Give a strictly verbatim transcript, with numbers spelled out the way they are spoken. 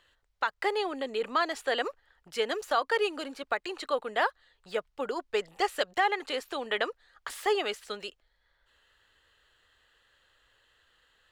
పక్కనే ఉన్న నిర్మాణ స్థలం జనం సౌకర్యం గురించి పట్టించుకోకుండా ఎప్పుడూ పెద్ద శబ్దాలను చేస్తూ ఉండడం అసహ్యమేస్తుంది.